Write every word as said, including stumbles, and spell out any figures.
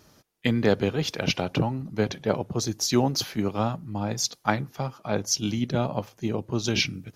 In der Berichterstattung wird der Oppositionsführer meist einfach als "Leader of the Opposition" bezeichnet.